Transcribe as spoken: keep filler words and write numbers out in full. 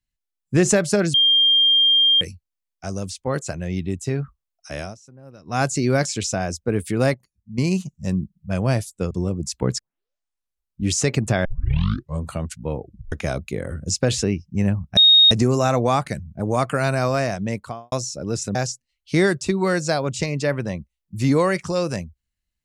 This episode is... I love sports. I know you do too. I also know that lots of you exercise, but if you're like me and my wife, the beloved sports, you're sick and tired of uncomfortable workout gear, especially, you know, I, I do a lot of walking. I walk around L A. I make calls. I listen to best. Here are two words that will change everything. Vuori clothing.